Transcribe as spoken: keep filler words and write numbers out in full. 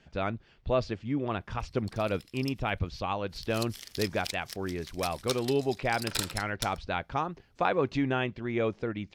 done. Plus, if you want a custom cut of any type of solid stone, they've got that for you as well. Go to Louisville Cabinets and Countertops dot com, five oh two, nine three oh, three three